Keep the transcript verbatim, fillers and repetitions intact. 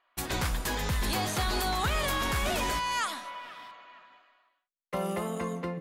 Yes, I'm the winner, yeah. Oh,